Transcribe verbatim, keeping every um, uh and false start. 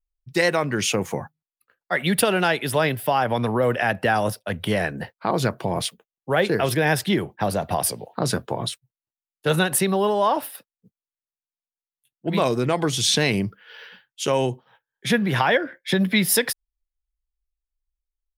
Dead under so far. All right, Utah tonight is laying five on the road at Dallas again. How is that possible? Right? Seriously. I was going to ask you, how's that possible? How's that possible? Doesn't that seem a little off? Well, I mean, no, the number's the same. So shouldn't it be higher? Shouldn't it be six?